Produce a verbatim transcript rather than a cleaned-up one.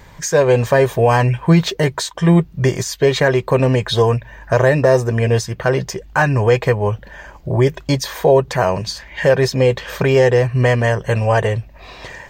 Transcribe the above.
seven five one, which exclude the special economic zone, renders the municipality unworkable with its four towns, Harrismith, Vrede, Memel, and Warden.